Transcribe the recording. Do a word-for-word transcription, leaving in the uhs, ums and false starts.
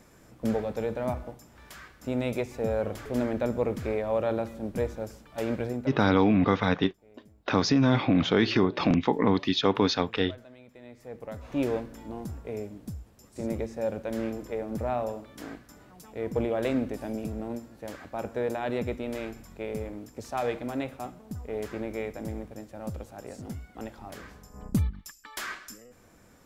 convocatoria de trabajo tiene que ser fundamental porque ahora las empresas hay empresas。啲大佬唔該快啲，頭先喺洪水橋同福路跌咗部手機。tiene que ser proactivo, ¿no? Eh, tiene que ser también eh, honrado, ¿no? eh, polivalente también, ¿no? O sea, aparte del área que tiene, que, que sabe, que maneja, eh, tiene que también diferenciar a otras áreas, ¿no? Manejables.